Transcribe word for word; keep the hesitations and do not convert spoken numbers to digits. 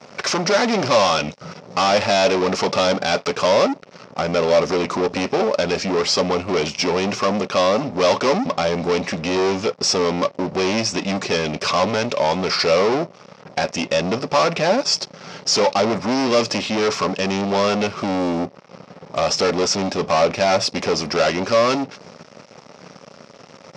from Dragon Con. I had a wonderful time at the con. I met a lot of really cool people, and if you are someone who has joined from the con, welcome. I am going to give some ways that you can comment on the show at the end of the podcast. So I would really love to hear from anyone who uh, started listening to the podcast because of Dragon Con.